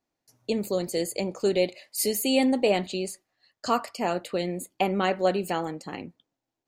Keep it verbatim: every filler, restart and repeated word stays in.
influences included Siouxsie and the Banshees, Cocteau Twins, and My Bloody Valentine.